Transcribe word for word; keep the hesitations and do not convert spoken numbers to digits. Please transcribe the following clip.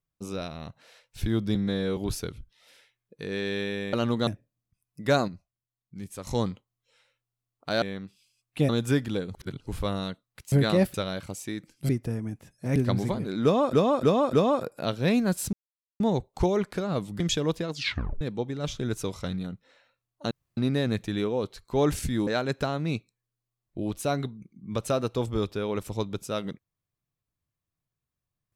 זה הפיוד עם רוסב. היה לנו גם, גם ניצחון. היה גם את זיגלר, תקופה קצרה, קצרה יחסית. ואת האמת. כמובן, לא, לא, לא, לא, הריין עצמו, כל קרב, גם שלא תיאר, זה שונה, בובי לשלי לצורך העניין. אני נהניתי לראות, כל פיוד היה לטעמי. הוא הוצג בצד הטוב ביותר, או לפחות בצד